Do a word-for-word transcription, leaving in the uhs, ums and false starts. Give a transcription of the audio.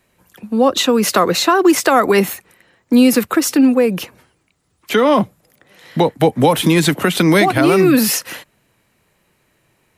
What shall we start with? Shall we start with news of Kristen Wiig? Sure. What what, what news of Kristen Wiig, what Helen? What news?